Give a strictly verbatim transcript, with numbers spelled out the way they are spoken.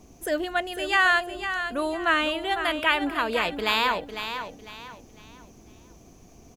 ซื้อพิมพ์วันนี้หรือยังรู้ไหมเรื่องนั้นกลายเป็นข่าวใหญ่ไปแล้ว